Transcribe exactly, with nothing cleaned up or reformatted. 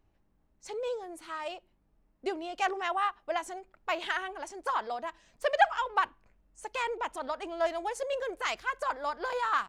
ฉันมีเงินใช้เดี๋ยวนี้แกรู้ไหมว่าเวลาฉันไปห้างแล้วฉันจอดรถอะฉันไม่ต้องเอาบัตรสแกนบัตรจอดรถเองเลยนะเว้ยฉันมีเงินจ่ายค่าจอดรถเลยอะ